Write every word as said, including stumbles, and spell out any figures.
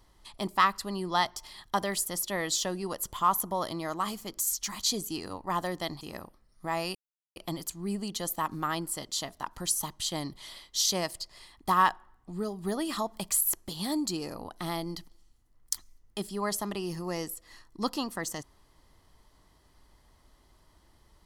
In fact, when you let other sisters show you what's possible in your life, it stretches you rather than you, right? And it's really just that mindset shift, that perception shift that will really help expand you. And if you are somebody who is looking for sisters,